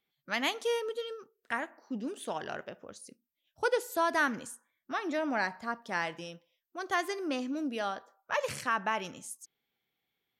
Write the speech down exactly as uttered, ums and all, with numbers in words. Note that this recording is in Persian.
و نه اینکه میدونیم قرار کدوم سوالا رو بپرسیم. خود سادم نیست. ما اینجا رو مرتب کردیم، منتظر مهمون بیاد، ولی خبری نیست.